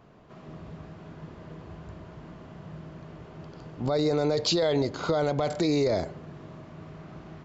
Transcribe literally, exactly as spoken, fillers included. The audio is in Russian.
военоначальник ханабатыя